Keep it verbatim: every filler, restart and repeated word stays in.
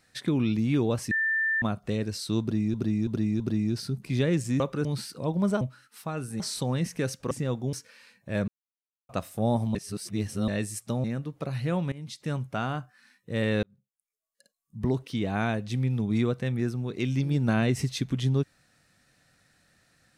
Acho que eu li ou assisti matéria sobre, sobre, sobre, sobre isso, que já existem próprias, algumas ações que as próprias, algumas é, plataformas, versões estão tendo para realmente tentar é, bloquear, diminuir ou até mesmo eliminar esse tipo de notícia.